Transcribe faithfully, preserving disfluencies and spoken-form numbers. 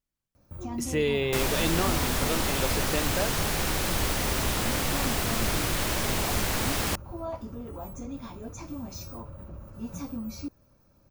Se, eh, no, perdón, en los setentas. 코와 입을 완전히 가려 착용하시고 이 착용 시